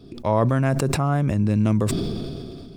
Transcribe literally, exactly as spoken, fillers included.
Auburn at the time, and then number